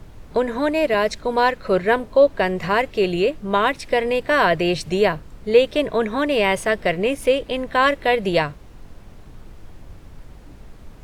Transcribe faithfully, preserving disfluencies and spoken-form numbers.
उन्होंने राजकुमार खुर्रम को कंधार के लिए मार्च करने का आदेश दिया, लेकिन उन्होंने ऐसा करने से इनकार कर दिया।